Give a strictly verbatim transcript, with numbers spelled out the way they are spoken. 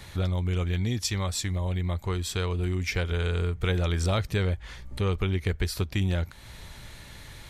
Dan umirovljenicima, svima onima koji su evo do jučer predali zahtjeve, to je otprilike petstotinjak